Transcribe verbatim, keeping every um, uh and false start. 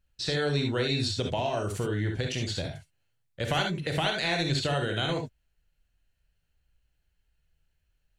necessarily raise the bar for your pitching staff. If I'm if I'm adding a starter and I don't